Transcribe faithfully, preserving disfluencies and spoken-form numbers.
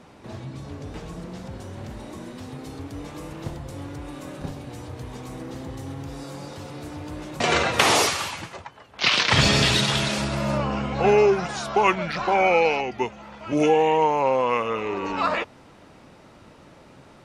Oh, SpongeBob! Why?